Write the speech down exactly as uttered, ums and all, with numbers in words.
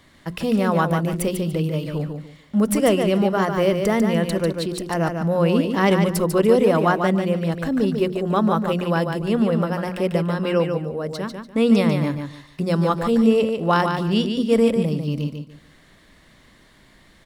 A Kenya wadanite hidaiho. Mutiga giremo bathe Daniel Torochit Arap Moi ari mutogori uria wathanire miaka miingi kuma mwaka-ini wa ngiri ĩmwe magana kenda ma mĩrongo mũgwanja na inyanya nginya mwaka-ini wa ngiri igĩrĩ na igĩrĩ.